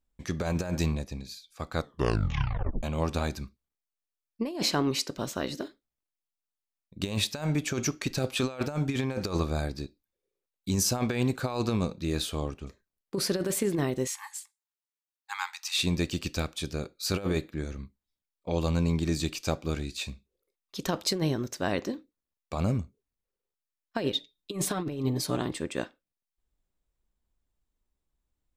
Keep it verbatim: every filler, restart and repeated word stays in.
Çünkü benden dinlediniz. Fakat ben, ben oradaydım. Ne yaşanmıştı pasajda? Gençten bir çocuk kitapçılardan birine dalıverdi. İnsan beyni kaldı mı diye sordu. Bu sırada siz neredesiniz? Hemen bitişiğindeki kitapçıda sıra bekliyorum. Oğlanın İngilizce kitapları için. Kitapçı ne yanıt verdi? Bana mı? Hayır, insan beynini soran çocuğa.